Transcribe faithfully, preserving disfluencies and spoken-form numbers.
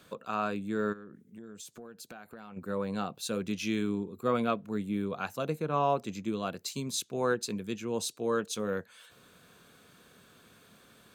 uh, your your sports background growing up. So did you, growing up, were you athletic at all? Did you do a lot of team sports, individual sports, or